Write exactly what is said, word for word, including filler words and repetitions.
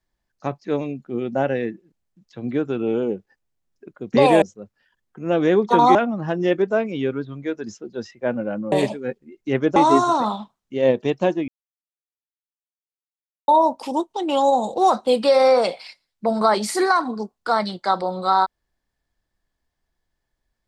각종 그 나라의 종교들을 그 배려해서. 네. 그러나 외국 종교당은 아. 한 예배당에 여러 종교들이 있어죠. 시간을 나누어. 네. 예배당에 대해서 아. 예 배타적인. 어 그렇군요. 우와 되게 뭔가 이슬람 국가니까 뭔가